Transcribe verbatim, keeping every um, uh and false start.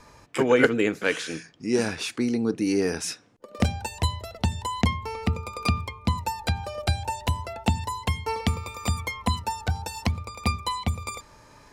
Away from the infection. Yeah, spieling with the ears.